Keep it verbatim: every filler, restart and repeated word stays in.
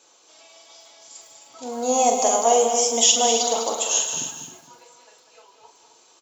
не давай смешно если хочешь